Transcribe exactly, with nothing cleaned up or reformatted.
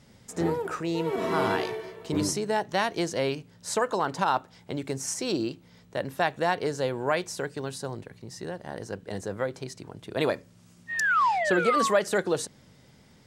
cream pie. Can you see that? That is a circle on top, and you can see that, in fact, that is a right circular cylinder. Can you see that? That is a, and it's a very tasty one, too. Anyway, so we're given this right circular cylinder.